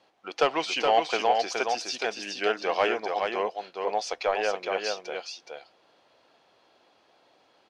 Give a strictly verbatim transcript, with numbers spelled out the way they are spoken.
Le tableau le suivant tableau présente les statistiques, statistiques individuelles de Rayon Rondo pendant sa carrière, pendant sa carrière universitaire. universitaire.